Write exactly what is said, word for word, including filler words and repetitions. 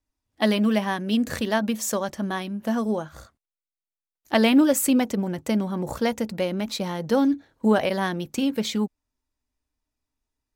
עלינו להאמין תחילה בבשורת המים והרוח. עלינו לשים את אמונתנו המוחלטת באמת שהאדון הוא האל האמיתי ושהוא